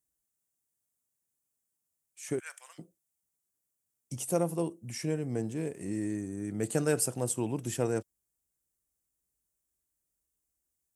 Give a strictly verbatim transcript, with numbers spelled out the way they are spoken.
Şöyle yapalım. İki tarafı da düşünelim bence. Ee, mekanda yapsak nasıl olur? Dışarıda yap.